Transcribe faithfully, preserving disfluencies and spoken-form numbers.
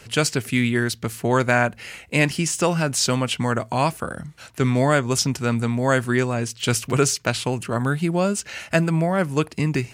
just a few years before that, and he still had so much more to offer. The more I've listened to them, the more I've realized just what a special drummer he was, and the more I've looked into